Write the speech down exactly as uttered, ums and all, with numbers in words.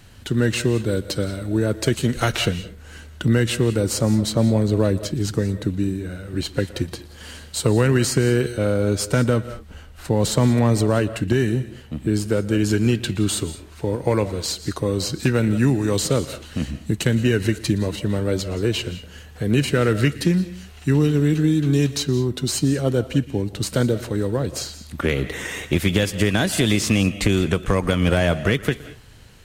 to make sure that uh, we are taking action, to make sure that some someone's right is going to be uh, respected. So when we say uh, stand up for someone's right today, mm-hmm. is that there is a need to do so for all of us, because even you yourself, mm-hmm. you can be a victim of human rights violation. And if you are a victim, you will really need to, to see other people to stand up for your rights. Great. If you just join us, you're listening to the program Miraya Breakfast